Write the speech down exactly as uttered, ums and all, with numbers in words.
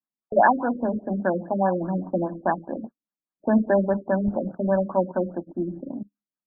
The applications are somewhat limited and accepted, since their victims of political persecution.